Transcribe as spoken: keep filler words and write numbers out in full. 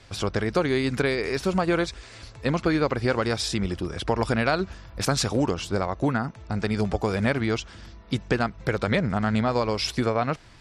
nuestro territorio, y entre estos mayores hemos podido apreciar varias similitudes. Por lo general están seguros de la vacuna, han tenido un poco de nervios, y, pero también han animado a los ciudadanos